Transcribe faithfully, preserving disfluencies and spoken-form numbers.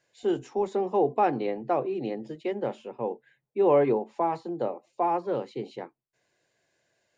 是出生后半年到一年之间的时候，幼儿有发生的发热现象。